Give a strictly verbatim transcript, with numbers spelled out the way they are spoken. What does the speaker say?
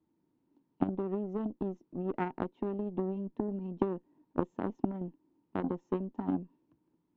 And the reason is we are actually doing two major assessments at the same time.